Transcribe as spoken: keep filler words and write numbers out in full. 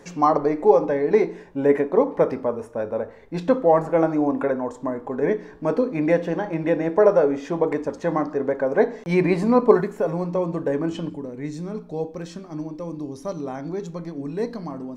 ಮಾಡಬೇಕು ಅಂತ ಹೇಳಿ ಲೇಖಕರು ಪ್ರತಿಪಾದಿಸ್ತಾ ಇದ್ದಾರೆ. ಇಷ್ಟು ಪಾಯಿಂಟ್ಸ್ಗಳನ್ನ ನೀವು ಒಂದು ಕಡೆ ನೋಟ್ಸ್ ಮಾಡಿಕೊಂಡಿರಿ. ಮತ್ತು ಇಂಡಿಯಾ ಚೈನಾ ಇಂಡಿಯಾ ನೇಪಾಳದ ಇಶ್ಯೂ ಬಗ್ಗೆ ಚರ್ಚೆ ಮಾಡ್ತಿರ್ಬೇಕಾದ್ರೆ ಈ ರೀಜನಲ್ ಪೊಲಿಟಿಕ್ಸ್ ಅನ್ನುವಂಥ ಒಂದು ಡೈಮೆನ್ಷನ್ ಕೂಡ ರೀಜನಲ್ ಕೋಆಪರೇಷನ್ ಅನ್ನುವಂಥ ಒಂದು ಹೊಸ ಲ್ಯಾಂಗ್ವೇಜ್ ಬಗ್ಗೆ ಉಲ್ಲೇಖ ಮಾಡುವಂಥ